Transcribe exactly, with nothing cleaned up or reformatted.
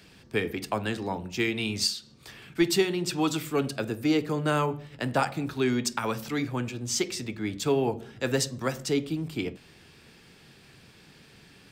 Perfect on those long journeys. Returning towards the front of the vehicle now, and that concludes our three hundred sixty degree tour of this breathtaking Kia.